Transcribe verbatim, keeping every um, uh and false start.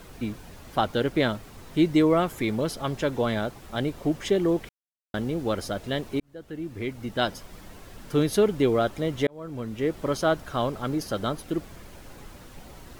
फातर्प्यां हीं देवळां फेमस आमच्या गोंयांत आनी खुबशे लोक ह्या वर्सांतल्यान एकदां तरी भेट दिताच. थंयसर देवळांतलें जेवण म्हणजे प्रसाद खावन आमी सदांच तृप्त